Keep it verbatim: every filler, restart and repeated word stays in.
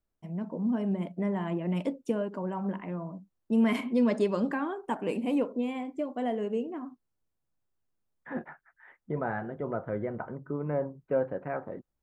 nó cũng hơi mệt nên là dạo này ít chơi cầu lông lại rồi. Nhưng mà nhưng mà chị vẫn có tập luyện thể dục nha, chứ không phải là lười biếng đâu. Nhưng mà nói chung là thời gian rảnh cứ nên chơi thể thao thể